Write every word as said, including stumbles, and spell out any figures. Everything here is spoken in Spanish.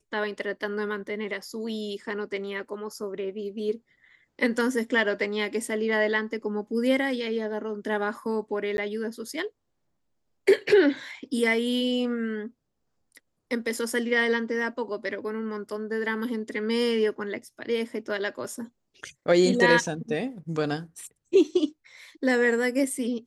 estaba tratando de mantener a su hija, no tenía cómo sobrevivir. Entonces, claro, tenía que salir adelante como pudiera y ahí agarró un trabajo por el ayuda social. Y ahí mmm, empezó a salir adelante de a poco, pero con un montón de dramas entre medio, con la expareja y toda la cosa. Oye, Y la, interesante, ¿eh? Buena. la verdad que sí.